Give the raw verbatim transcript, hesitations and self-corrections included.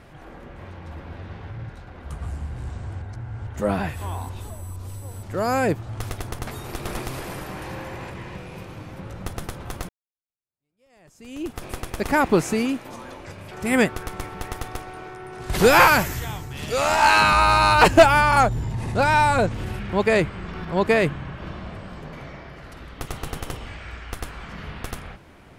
Drive. Drive. Yeah, see? The cop will see. Damn it. Ah! Ah! Ah! I'm okay. I'm okay.